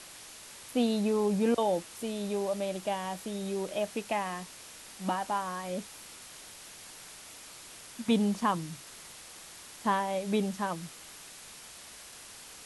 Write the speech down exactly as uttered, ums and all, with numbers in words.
ซียูยุโรปซียูอเมริกาซียูแอฟริกาบายบายบินฉ่ำใช่บินฉ่ำ